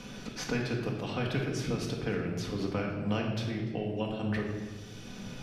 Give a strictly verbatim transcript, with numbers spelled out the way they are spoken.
stated that the height of its first appearance was about ninety or one hundred